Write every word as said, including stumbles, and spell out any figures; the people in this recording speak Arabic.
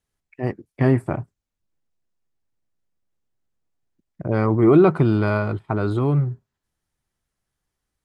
كي- كيف؟ آه، وبيقول لك ال- الحلزون